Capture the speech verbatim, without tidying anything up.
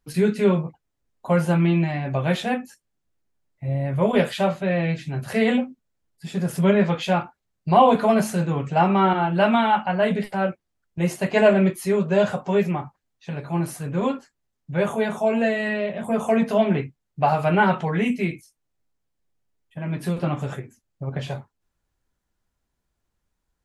יוטיוב, כל זמין ברשת. ואורי, עכשיו שנתחיל, זה שתסביר לי בבקשה, מהו עקרון השרידות? למה, למה עליי בכלל להסתכל על המציאות דרך הפריזמה של עקרון השרידות, ואיך הוא יכול, איך הוא יכול לתרום לי בהבנה הפוליטית של המציאות הנוכחית? בבקשה.